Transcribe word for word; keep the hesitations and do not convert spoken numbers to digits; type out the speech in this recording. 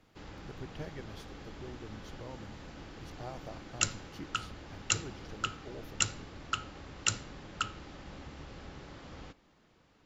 The protagonist of the wilderness roman is Arthur hunting chicks and illegitimate orphans.